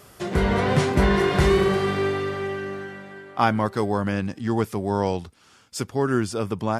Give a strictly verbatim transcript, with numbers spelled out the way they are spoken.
I'm Marco Werman. You're with The World. Supporters of the Black